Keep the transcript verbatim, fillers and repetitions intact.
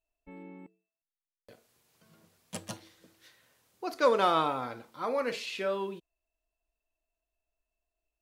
What's going on? I want to show you